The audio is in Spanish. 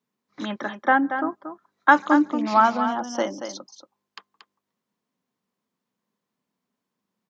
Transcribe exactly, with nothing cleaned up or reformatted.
Mientras tanto, ha continuado en ascenso.